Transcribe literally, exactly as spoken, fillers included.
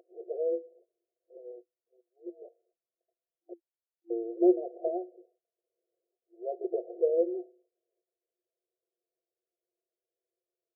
Même en France, il y a des personnes